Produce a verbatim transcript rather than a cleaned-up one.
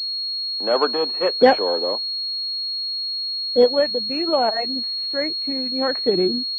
Never did hit the yep. shore, though. It went the beeline straight to New York City.